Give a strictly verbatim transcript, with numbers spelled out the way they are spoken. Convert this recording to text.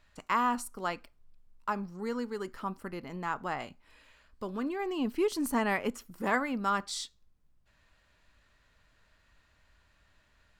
to ask, like, I'm really, really comforted in that way. But when you're in the infusion center, it's very much